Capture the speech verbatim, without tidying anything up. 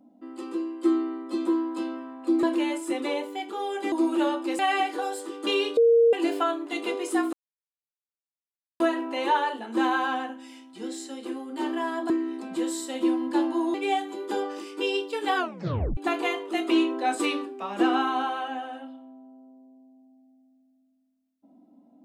Que se mece con el puro que lejos y el elefante que pisa fuerte al andar. Yo soy una rama, yo soy un canguro viento y yo una gota que te pica sin parar.